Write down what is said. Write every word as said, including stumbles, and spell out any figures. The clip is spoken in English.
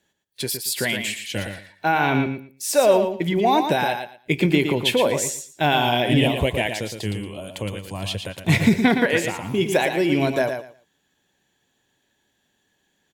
just strange. Sure. Um, so if you want that, it can be a cool choice. Uh, you, you know, quick access to uh, toilet flush at that time. Right. Exactly. You want that